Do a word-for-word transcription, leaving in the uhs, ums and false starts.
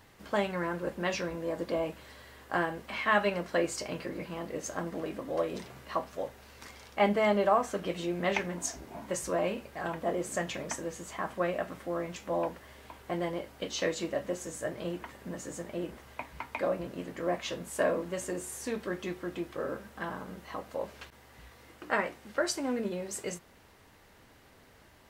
playing around with measuring the other day, um, having a place to anchor your hand is unbelievably helpful. And then it also gives you measurements this way, um, that is centering. So this is halfway of a four inch bulb, and then it, it shows you that this is an eighth and this is an eighth going in either direction. So this is super duper duper um, helpful. Alright, the first thing I'm going to use is